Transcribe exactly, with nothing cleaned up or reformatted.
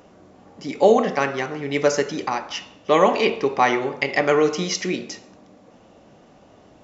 The Old Nanyang University Arch, Lorong eight Toa Payoh and Admiralty Street